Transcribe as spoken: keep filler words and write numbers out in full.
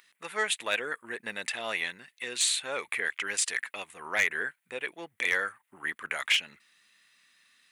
The first letter, written in Italian, is so characteristic of the writer that it will bear reproduction.